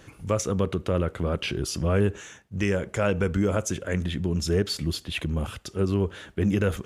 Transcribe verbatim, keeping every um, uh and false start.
Was aber totaler Quatsch ist, weil der Karl Berbür hat sich eigentlich über uns selbst lustig gemacht. Also wenn ihr da